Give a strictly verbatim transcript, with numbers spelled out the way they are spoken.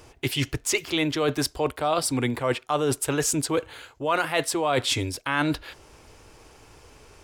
If you've particularly enjoyed this podcast and would encourage others to listen to it, why not head to iTunes and